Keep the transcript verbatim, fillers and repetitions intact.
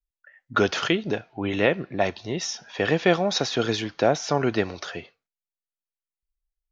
Gottfried Wilhelm Leibniz fait référence à ce résultat sans le démontrer.